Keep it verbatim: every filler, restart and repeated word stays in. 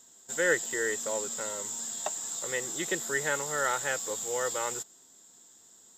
Very curious all the time. I mean, you can free handle her, I have before, but I'm just